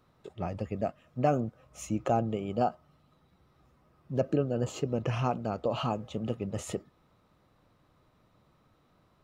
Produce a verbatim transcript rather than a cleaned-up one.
lai dakina nang sikan nei na napil na nasim na han na to han chem dakin nasip